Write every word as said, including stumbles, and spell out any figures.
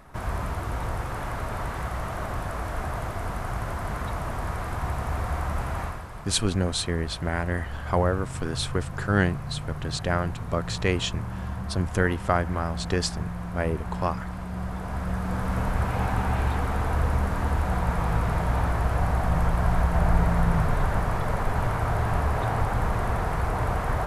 This was no serious matter, however, for the swift current swept us down to Buck Station, some thirty-five miles distant, by eight o'clock.